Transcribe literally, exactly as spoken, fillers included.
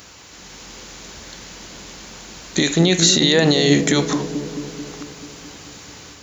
пикник сияние ютуб